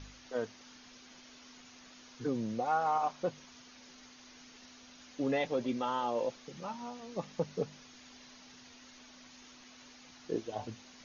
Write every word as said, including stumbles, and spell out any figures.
Evet. Mao. Un eco di Mao. Mao. Esatto.